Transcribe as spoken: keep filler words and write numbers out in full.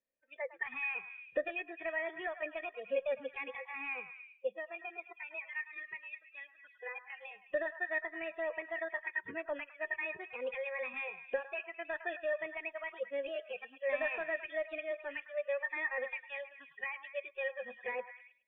कर चुका है, तो चलिए दूसरे वाले भी ओपन करके देख लेते हैं उसमें क्या निकलता है। इसे ओपन करने से पहले अगर आप चैनल पर नए हैं तो चैनल को सब्सक्राइब कर लें। तो दोस्तों जब तक मैं इसे ओपन कर दूं तब तक आप हमें कमेंट करके बताएं इसमें क्या निकलने वाला है। तो आप देख सकते हैं दोस्तों इसे ओपन करने के बाद इसमें भी एक केचप निकला है। दोस्तों अगर वीडियो अच्छी लगे तो कमेंट करके जरूर बताएं और अभी तक चैनल को सब्सक्राइब नहीं किया तो चैनल को सब्सक्राइब